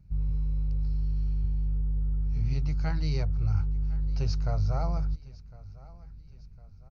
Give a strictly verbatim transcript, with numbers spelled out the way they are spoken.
великолепно ты сказала